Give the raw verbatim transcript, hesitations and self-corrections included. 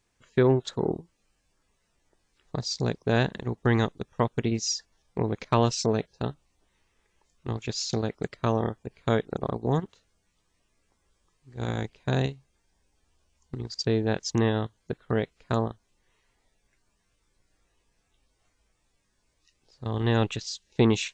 fill tool. If I select that, it'll bring up the properties or the color selector. And I'll just select the color of the coat that I want. Go OK. And you'll see that's now the correct color. So I'll now just finish